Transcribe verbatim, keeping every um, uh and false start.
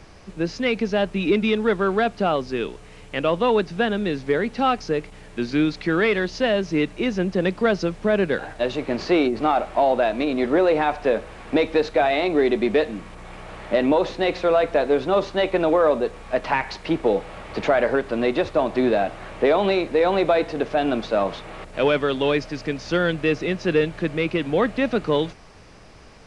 The snake is at the Indian River Reptile Zoo, and although its venom is very toxic, the zoo's curator says it isn't an aggressive predator. As you can see, he's not all that mean. You'd really have to make this guy angry to be bitten. And most snakes are like that. There's no snake in the world that attacks people to try to hurt them. They just don't do that. They only, they only bite to defend themselves. However, Loist is concerned this incident could make it more difficult